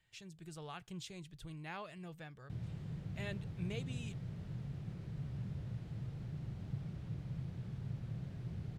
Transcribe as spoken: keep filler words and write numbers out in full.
because a lot can change between now and November. And maybe